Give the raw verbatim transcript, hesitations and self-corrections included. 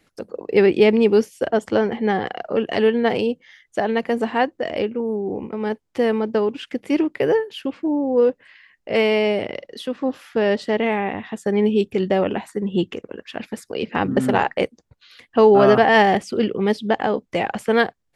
يا ابني بص، اصلا احنا قل- قالوا لنا ايه، سألنا كذا حد قالوا ما ت- ما تدوروش كتير وكده، شوفوا اه شوفوا في شارع حسنين هيكل ده، ولا حسين هيكل، ولا مش عارفه اسمه ايه، في عباس امم. العقاد. هو ده اه. بقى سوق القماش بقى وبتاع. اصلا انا